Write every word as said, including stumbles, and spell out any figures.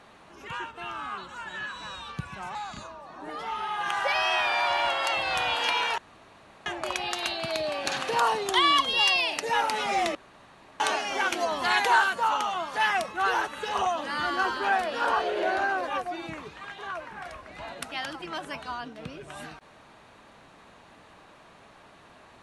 Che all'ultimo secondo, visto?